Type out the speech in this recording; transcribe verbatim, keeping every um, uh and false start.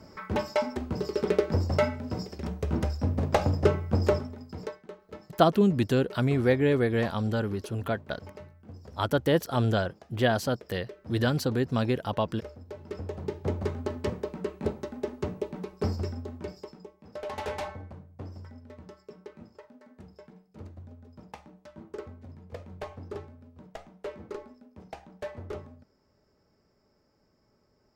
तातूंत भितर आमी वेगळे वेगळे आमदार वेंचून काडटात. आतां तेच आमदार, जे आसात ते, विधानसभेंत मागीर आपआपले